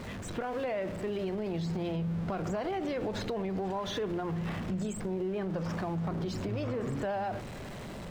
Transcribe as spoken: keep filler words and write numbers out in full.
Справляется ли нынешний парк Зарядье вот в том его волшебном диснейлендовском фактически виде с